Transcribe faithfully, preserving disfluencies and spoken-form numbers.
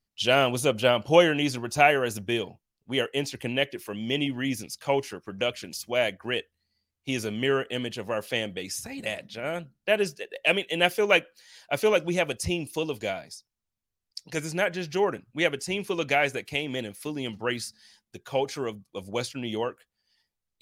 John, what's up, John? Poyer needs to retire as a Bill. We are interconnected for many reasons: culture, production, swag, grit. He is a mirror image of our fan base. Say that, John. That is, I mean, and I feel like I feel like we have a team full of guys, because it's not just Jordan. We have a team full of guys that came in and fully embraced the culture of, of Western New York.